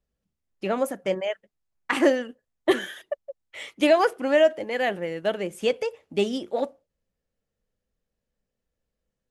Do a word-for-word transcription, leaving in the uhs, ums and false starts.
Llegamos a tener al llegamos primero a tener alrededor de siete, de ahí ot